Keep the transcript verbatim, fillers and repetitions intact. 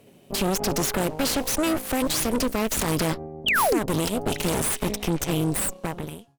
Choose to describe Bishop's new French seventy-five cider. Bubbly because it contains bubbly.